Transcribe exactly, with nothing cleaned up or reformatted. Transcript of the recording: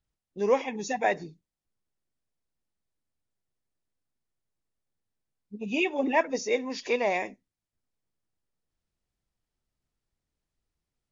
نروح المسابقة دي، نجيب ونلبس، ايه المشكلة يعني؟